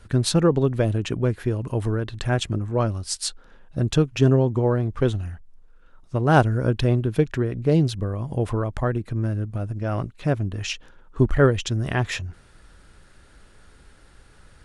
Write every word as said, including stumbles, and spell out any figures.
a considerable advantage at Wakefield over a detachment of Royalists, and took General Goring prisoner. The latter attained a victory at Gainsborough over a party commanded by the gallant Cavendish, who perished in the action.